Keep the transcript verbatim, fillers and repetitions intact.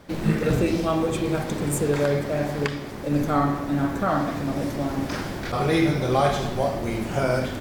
I think one which we have to consider very carefully in the current in our current economic climate. I believe in the light of what we've heard